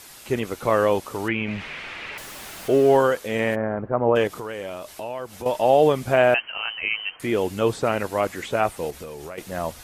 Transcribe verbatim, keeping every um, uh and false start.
Kenny Vaccaro, Kareem Orr, and Kamalea Correa are all in pad on Hayes Field. No sign of Roger Saffold, though, right now.